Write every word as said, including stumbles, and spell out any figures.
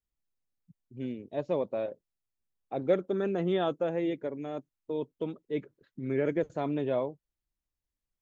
हम्म ऐसा होता है। अगर तुम्हें नहीं आता है ये करना, तो तुम एक मिरर के सामने जाओ,